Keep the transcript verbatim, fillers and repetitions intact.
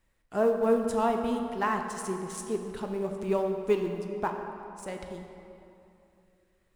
"Oh, won't I be glad to see the skin coming off the old villain's back," said he.